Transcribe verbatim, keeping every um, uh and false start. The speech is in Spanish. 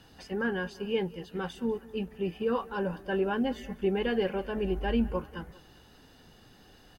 Las semanas siguientes Masud infligió a los talibanes su primera derrota militar importante.